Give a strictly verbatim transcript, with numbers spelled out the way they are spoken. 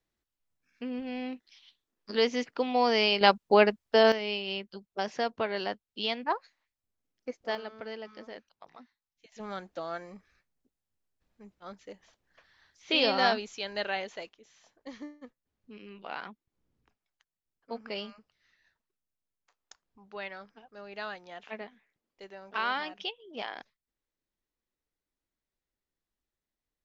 Mm, tal vez es como de la puerta de tu casa para la tienda que está a la par de la casa Mm, de tu mamá. sí, es un montón. Entonces, Sí, sí, la va. visión de rayos X. Mm, va. Ok. Ujú. Bueno, me voy a ir a bañar. Ahora. Te tengo que Ah, dejar. ¿qué? Ya.